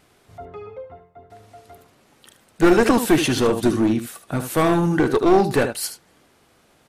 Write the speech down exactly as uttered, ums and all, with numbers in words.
The little fishes of the reef are found at all depths.